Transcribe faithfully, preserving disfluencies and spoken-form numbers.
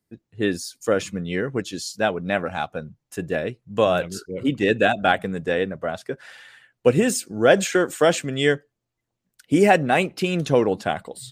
his freshman year, which is that would never happen today, but never, he did that back in the day in Nebraska. But his redshirt freshman year, he had nineteen total tackles.